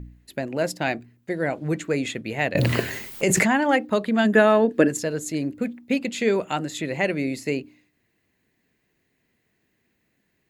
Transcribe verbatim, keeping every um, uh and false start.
spend less time figuring out which way you should be headed. It's kind of like Pokemon Go, but instead of seeing P- Pikachu on the street ahead of you, you see